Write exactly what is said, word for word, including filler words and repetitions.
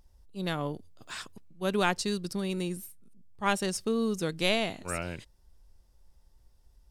you know, what do I choose between these processed foods or gas? Right.